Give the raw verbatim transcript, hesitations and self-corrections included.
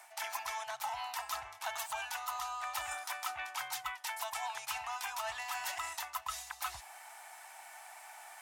Even though na come, I go follow. So for me, give me wallet.